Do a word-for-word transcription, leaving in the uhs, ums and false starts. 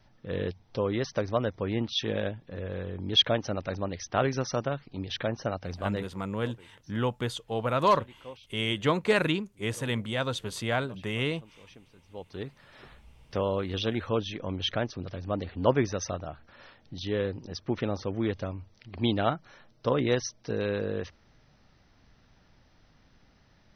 to jest tak zwane pojęcie mieszkańca na tak zwanych starych zasadach i mieszkańca na tak zwanych... Andrés Manuel López Obrador. Eh, John Kerry es el enviado especial de... To jeżeli chodzi o mieszkańców na tak zwanych nowych zasadach, gdzie współfinansowuje tam gmina, to jest